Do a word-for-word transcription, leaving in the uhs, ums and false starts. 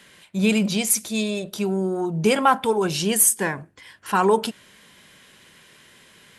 E ele disse que, que o dermatologista falou que